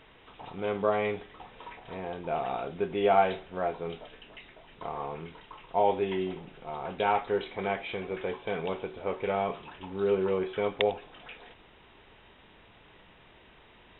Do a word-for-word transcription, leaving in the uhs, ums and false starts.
membrane and uh, the D I resin. Um, all the uh, adapters, connections that they sent with it to hook it up. Really, really simple.